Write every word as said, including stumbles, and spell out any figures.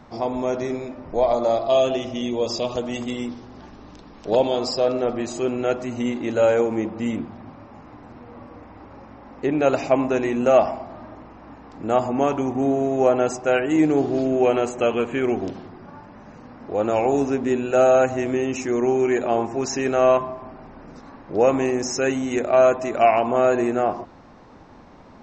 محمد وعلى آله وصحبه ومن سن بسنته إلى يوم الدين. إن الحمد لله نحمده ونستعينه ونستغفره ونعوذ بالله من شرور أنفسنا ومن سيئات أعمالنا.